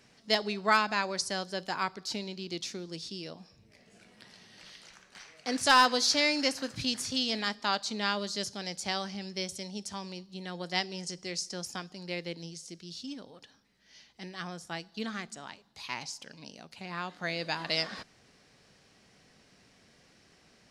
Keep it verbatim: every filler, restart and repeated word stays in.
that we rob ourselves of the opportunity to truly heal. And so I was sharing this with P T, and I thought, you know, I was just going to tell him this. And he told me, you know, well, that means that there's still something there that needs to be healed. And I was like, you don't have to, like, pastor me, okay? I'll pray about it.